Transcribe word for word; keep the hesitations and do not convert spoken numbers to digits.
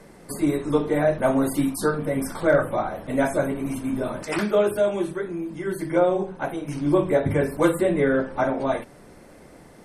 See it looked at, and I want to see certain things clarified, and that's what I think it needs to be done. And even though something was written years ago, I think it needs to be looked at because what's in there I don't like.